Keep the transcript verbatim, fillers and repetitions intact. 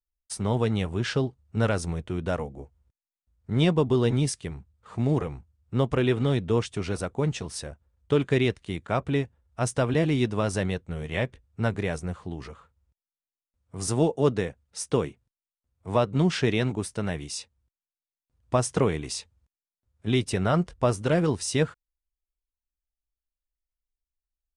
снова не вышел на размытую дорогу. Небо было низким, хмурым, но проливной дождь уже закончился, только редкие капли оставляли едва заметную рябь на грязных лужах. «Взводе, стой! В одну шеренгу становись!» Построились. Лейтенант поздравил всех